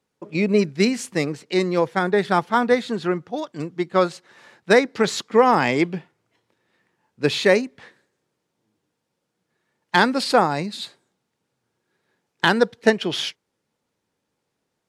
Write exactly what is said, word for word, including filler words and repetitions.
You need these things in your foundation. Our foundations are important because they prescribe the shape and the size and the potential strength